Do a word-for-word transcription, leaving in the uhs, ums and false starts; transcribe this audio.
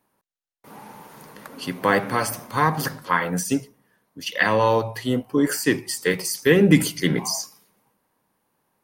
He bypassed public financing, which allowed him to exceed state spending limits.